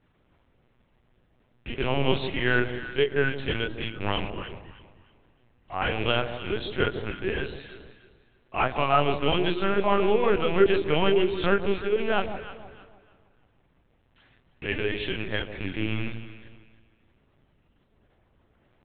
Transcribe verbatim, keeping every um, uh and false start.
You can almost hear Vicar Timothy grumbling. I left Lystra for this. I thought I was going to serve our Lord, but we're just going in circles doing nothing. Maybe they shouldn't have convened.